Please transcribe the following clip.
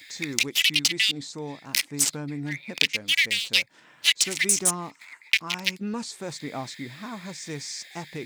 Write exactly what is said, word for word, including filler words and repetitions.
two, which you recently saw at the Birmingham Hippodrome Theatre. So Vidar, I must firstly ask you, how has this epic